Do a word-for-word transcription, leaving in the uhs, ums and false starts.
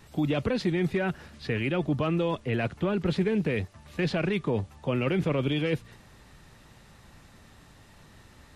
cuya presidencia seguirá ocupando el actual presidente, César Rico, con Lorenzo Rodríguez